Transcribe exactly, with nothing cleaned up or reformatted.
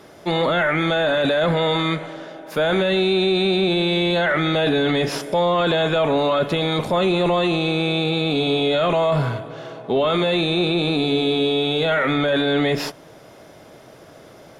أعمالهم فمن يعمل مثقال ذرة خيرا يره ومن يعمل مثقال